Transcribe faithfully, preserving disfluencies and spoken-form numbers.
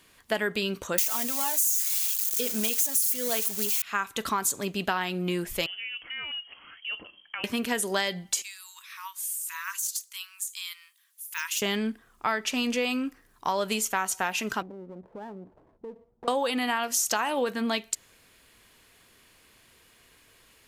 that are being pushed onto us, it makes us feel like we have to constantly be buying new things. I think has led to how fast things in fashion are changing. All of these fast fashion companies and trends, they go in and out of style within like